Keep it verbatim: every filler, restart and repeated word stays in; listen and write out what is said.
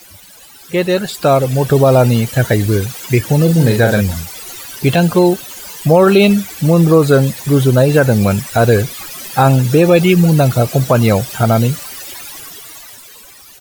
गेदेर स्टार मटोबालानि थाखायबो बेखौनो बुंनाय जादोंमोन। बिथांखौ मर्लिन मुनरोजों रुजुनाय जादोंमोन आरो आं बेबायदि मुंदांखा कम्पानियाव थानानै